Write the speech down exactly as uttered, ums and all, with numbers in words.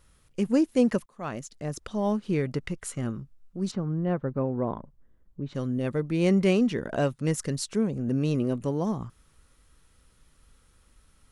If we think of Christ as Paul here depicts him, we shall never go wrong. We shall never be in danger of misconstruing the meaning of the law.